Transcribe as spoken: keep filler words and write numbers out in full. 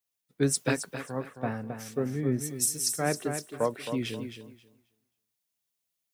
Uzbek prog band Fromuz is described as prog fusion.